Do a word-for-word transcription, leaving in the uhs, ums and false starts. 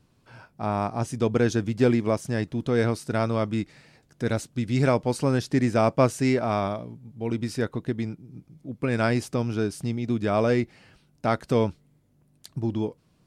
A asi dobre, že videli vlastne aj túto jeho stranu, aby teraz by vyhral posledné štyri zápasy a boli by si ako keby úplne na istom, že s ním idú ďalej. Takto budú